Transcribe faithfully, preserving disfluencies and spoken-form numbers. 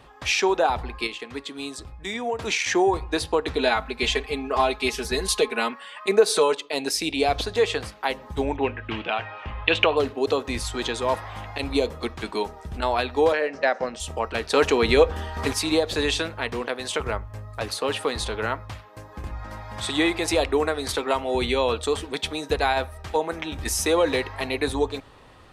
show the application, which means do you want to show this particular application, in our cases Instagram, in the search and the Siri app suggestions. I don't want to do that. Just toggle both of these switches off and we are good to go. Now I'll go ahead and tap on Spotlight search over here. In Siri app suggestion, I don't have Instagram. I'll search for Instagram. So here you can see I don't have Instagram over here also, which means that I have permanently disabled it and it is working